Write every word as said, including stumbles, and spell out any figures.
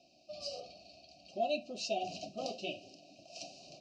twenty percent protein.